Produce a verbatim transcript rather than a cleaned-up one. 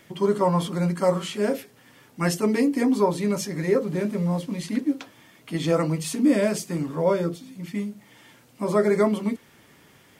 que é o nosso grande carro-chefe, mas também temos a usina Segredo dentro do nosso município, que gera muito I C M S, tem royalties, enfim, nós agregamos muito.